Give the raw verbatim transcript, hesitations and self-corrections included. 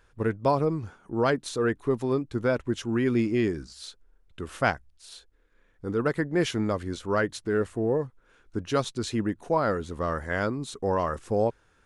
But at bottom, rights are equivalent to that which really is, to facts, and the recognition of his rights, therefore, the justice he requires of our hands or our thought,